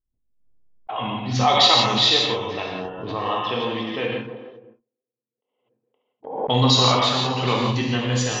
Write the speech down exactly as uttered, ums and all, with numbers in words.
Tamam, biz akşamları şey yapalım seninle, o zaman antrenmanı bitirelim. Ondan sonra akşam oturalım, dinlenme seansı